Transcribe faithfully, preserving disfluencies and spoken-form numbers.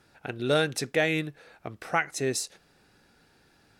and learn to gain and practice